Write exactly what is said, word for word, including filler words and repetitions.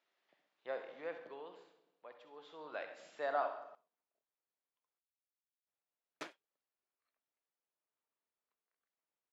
Yeah, you have goals, but you also like set up.